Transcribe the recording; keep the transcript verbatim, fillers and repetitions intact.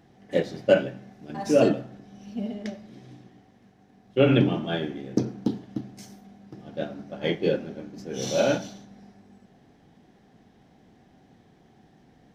చూస్తారులే, మంచి వాళ్ళు. చూడండి మా అమ్మాయి గారు, మాట అంత హైట్ అన్న కనిపిస్తుంది కదా.